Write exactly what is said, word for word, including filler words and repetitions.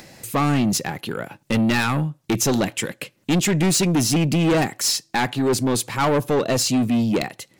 Defines Acura, and now it's electric. Introducing the Z D X, Acura's most powerful S U V yet.